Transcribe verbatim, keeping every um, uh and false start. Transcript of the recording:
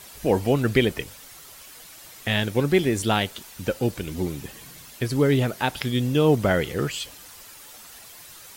for vulnerability. And vulnerability is like the open wound. It's where you have absolutely no barriers.